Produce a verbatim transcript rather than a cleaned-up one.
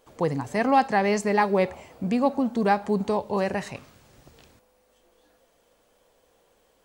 Pueden hacerlo a través de la web vigocultura punto org.